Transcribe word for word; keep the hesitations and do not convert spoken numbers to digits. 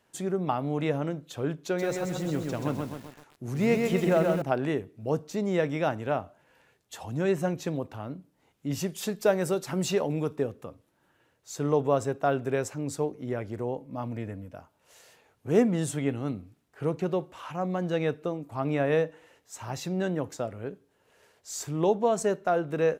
수기를 마무리하는 절정의 삼십육 장은 우리의 기대와는 달리 멋진 이야기가 아니라 전혀 예상치 못한 이십칠 장에서 잠시 언급되었던 슬로브앗의 딸들의 상속 이야기로 마무리됩니다. 왜 민수기는 그렇게도 파란만장했던 광야의 사십 년 역사를 슬로브앗의 딸들의